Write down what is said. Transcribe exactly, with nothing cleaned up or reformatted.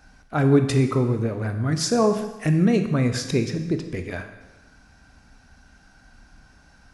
I would take over the land myself and make my estate a bit bigger.